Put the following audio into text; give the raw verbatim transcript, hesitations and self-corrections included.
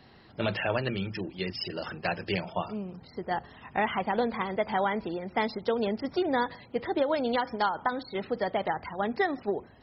那么台湾的民主也起了很大的变化。嗯，是的。而海峡论坛在台湾解严三十周年之际呢，也特别为您邀请到当时负责代表台湾政府